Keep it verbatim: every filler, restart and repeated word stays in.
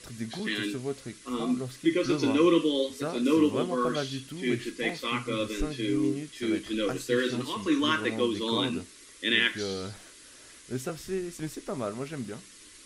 dégoûte sur votre écran um, lorsqu'il pleuvra. Ça, c'est vraiment pas mal du tout, et je pense qu'au bout de cinq dix minutes, ça va être assez chiant si vous avez vraiment des cordes. Donc, euh, mais ça, c'est pas mal, moi j'aime bien.